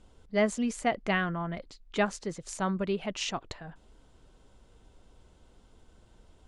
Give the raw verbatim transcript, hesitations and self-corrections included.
Leslie sat down on it just as if somebody had shot her.